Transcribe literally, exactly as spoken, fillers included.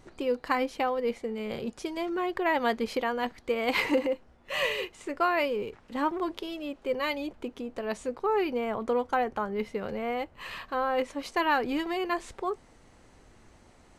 っていう会社をですねいちねんまえくらいまで知らなくてすごいランボギーニって何って聞いたらすごいね驚かれたんですよね。はい、そしたら有名なスポッ